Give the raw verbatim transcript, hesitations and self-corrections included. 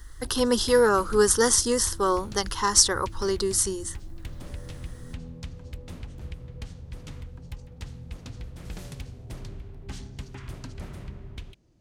became a hero who was less youthful than Castor or Polydeuces.